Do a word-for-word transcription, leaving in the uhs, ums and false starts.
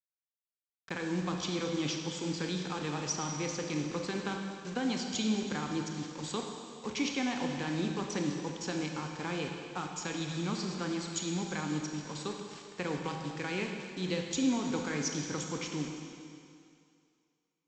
Krajům patří rovněž osm celá devadesát dvě procenta z daně z příjmů právnických osob, očištěné od daní placených obcemi a kraji, a celý výnos z daně z příjmu právnických osob, kterou platí kraje, jde přímo do krajských rozpočtů.